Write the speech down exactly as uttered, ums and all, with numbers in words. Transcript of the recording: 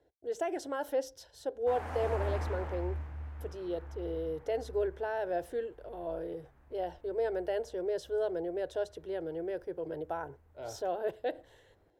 Hvis der ikke er så meget fest, så bruger damerne heller ikke så mange penge. Fordi at øh, dansegulvet plejer at være fyldt, og øh, ja, jo mere man danser, jo mere sveder man, jo mere tørstig bliver man, jo mere køber man i baren. Ja. Så, øh,